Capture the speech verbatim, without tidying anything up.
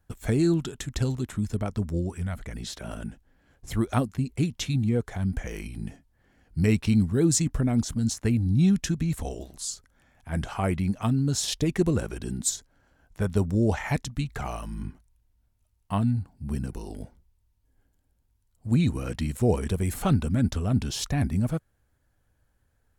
failed to tell the truth about the war in Afghanistan throughout the eighteen-year campaign, making rosy pronouncements they knew to be false, and hiding unmistakable evidence that the war had become unwinnable. We were devoid of a fundamental understanding of